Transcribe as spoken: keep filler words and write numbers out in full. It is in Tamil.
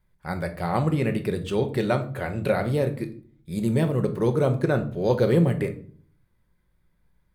அந்த காமெடியன் அடிக்கிற ஜோக் எல்லாம் கண்றாவியா இருக்கு. இனிமே அவனோட புரோகிராமுக்கு நான் போகவே மாட்டேன்.